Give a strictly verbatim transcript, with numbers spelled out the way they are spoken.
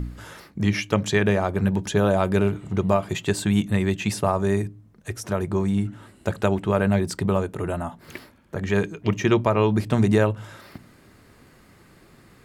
Když tam přijede Jágr, nebo přijel Jágr v dobách ještě svý největší slávy extraligový, tak ta O dva Arena vždycky byla vyprodaná. Takže určitou paralelu bych tam viděl.